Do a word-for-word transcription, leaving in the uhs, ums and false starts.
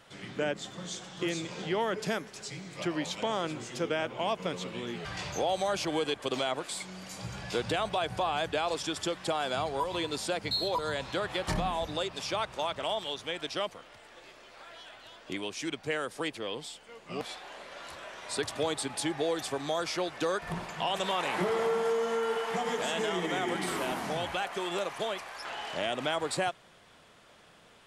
that in your attempt to respond to that offensively. Wall Marshall with it for the Mavericks. They're down by five. Dallas just took timeout. We're early in the second quarter, and Dirk gets fouled late in the shot clock and almost made the jumper. He will shoot a pair of free throws. Oops. Six points and two boards for Marshall. Dirk on the money. And now the Mavericks have crawled back to within a point. And the Mavericks have